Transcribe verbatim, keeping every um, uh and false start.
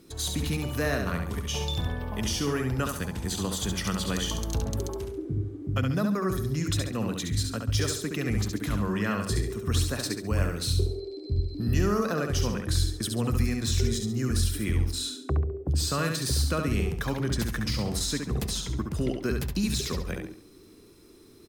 speaking their language, ensuring nothing is lost in translation. A number of new technologies are just beginning to become a reality for prosthetic wearers. Neuroelectronics is one of the industry's newest fields. Scientists studying cognitive control signals report that eavesdropping,